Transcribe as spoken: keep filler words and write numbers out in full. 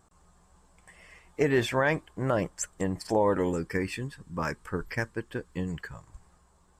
It is ranked ninth in Florida locations by per capita income.